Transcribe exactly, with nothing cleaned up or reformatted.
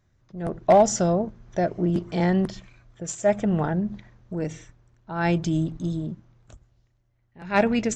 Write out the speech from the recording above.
Note also that we end the second one with I D E. Now, how do we decide